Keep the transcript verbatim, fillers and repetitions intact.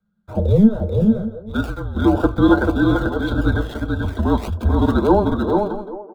هجوم هجوم لازم، لو خدت بالك هتلاقي نفس كده جبت كده جبت مية وستين درجة داون درجة داون